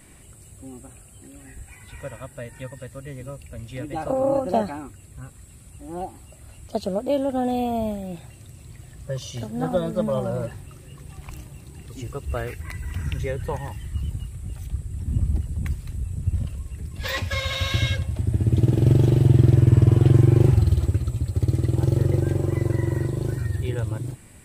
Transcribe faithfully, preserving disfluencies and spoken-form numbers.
ก็เดี๋ยวไปเที่ยวก็ไปตัวเดียวก็เป็นเชียร์ไปต่อจะจุดรถได้รถแล้วเนี่ยไปฉีดแล้วก็จะบอกเลยฉีดก็ไปเชียร์ต่อ